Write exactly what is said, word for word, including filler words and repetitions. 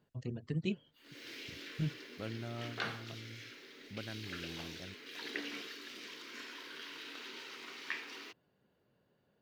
Thì mình tính tiếp. Ừm. Bên, ơ, bên anh thì anh